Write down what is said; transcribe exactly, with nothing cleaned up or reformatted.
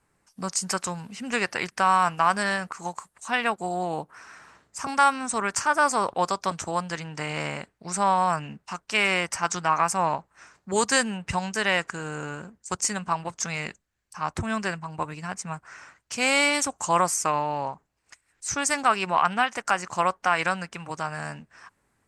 너 진짜 좀 힘들겠다. 일단 나는 그거 극복하려고 상담소를 찾아서 얻었던 조언들인데 우선 밖에 자주 나가서 모든 병들의 그 고치는 방법 중에 다 통용되는 방법이긴 하지만 계속 걸었어. 술 생각이 뭐 안 날 때까지 걸었다 이런 느낌보다는